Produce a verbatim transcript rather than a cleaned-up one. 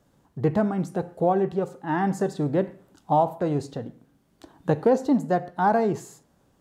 determines the quality of answers you get after you study. The questions that arise